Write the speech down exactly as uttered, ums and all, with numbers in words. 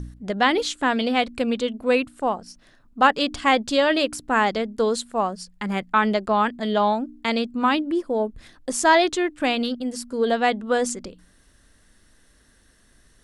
The banished family had committed great faults, but it had dearly expiated those faults and had undergone a long, and it might be hoped, a salutary training in the school of adversity.